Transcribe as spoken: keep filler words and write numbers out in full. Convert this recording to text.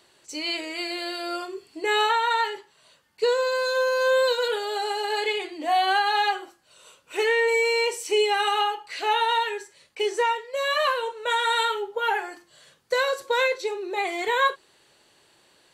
Still not good enough. Release your curse, 'cause I know my worth. Those words you made up.